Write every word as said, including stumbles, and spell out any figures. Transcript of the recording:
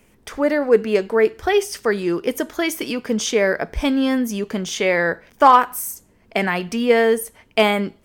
Twitter would be a great place for you. It's a place that you can share opinions, you can share thoughts and ideas, and